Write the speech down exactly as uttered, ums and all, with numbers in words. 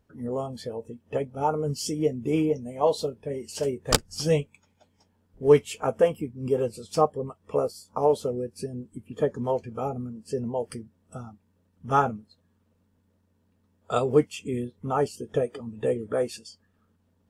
your lungs healthy. Take vitamin C and D, and they also take, say take zinc, which I think you can get as a supplement. Plus, also it's in, if you take a multivitamin, it's in a multi uh, vitamins, uh, which is nice to take on a daily basis.